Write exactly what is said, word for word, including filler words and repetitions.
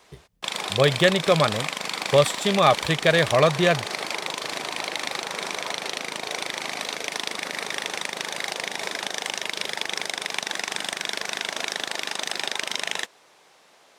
ବୈଜ୍ଞାନିକମାନେ ପଶ୍ଚିମ ଆଫ୍ରିକାରେ ହଳଦିଆ